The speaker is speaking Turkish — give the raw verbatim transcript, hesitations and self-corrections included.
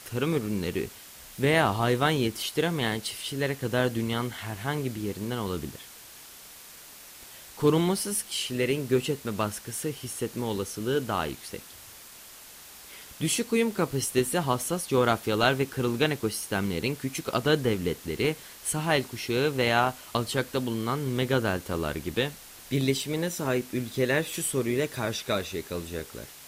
tarım ürünleri veya hayvan yetiştiremeyen çiftçilere kadar dünyanın herhangi bir yerinden olabilir. Korunmasız kişilerin göç etme baskısı hissetme olasılığı daha yüksek. Düşük uyum kapasitesi hassas coğrafyalar ve kırılgan ekosistemlerin küçük ada devletleri, Sahel kuşağı veya alçakta bulunan megadeltalar gibi birleşimine sahip ülkeler şu soruyla karşı karşıya kalacaklar.